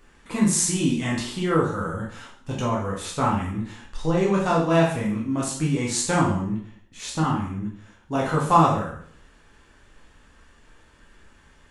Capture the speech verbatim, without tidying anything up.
You can see and hear her, the daughter of Stein, play without laughing must be a stone, Stein, like her father.